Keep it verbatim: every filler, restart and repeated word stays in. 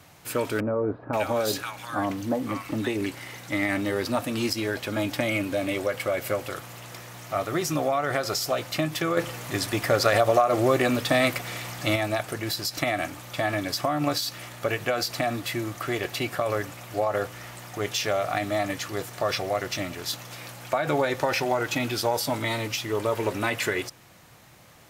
Filter knows how hard um, maintenance can be, and there is nothing easier to maintain than a wet-dry filter. Uh, the reason the water has a slight tint to it is because I have a lot of wood in the tank, and that produces tannin. Tannin is harmless, but it does tend to create a tea-colored water, which uh, I manage with partial water changes. By the way, partial water changes also manage your level of nitrates.